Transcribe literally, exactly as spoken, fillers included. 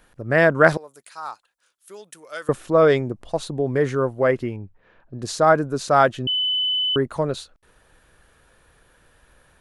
The mad rattle of the cart filled to overflowing the possible measure of waiting, and decided the sergeant's reconnaissance.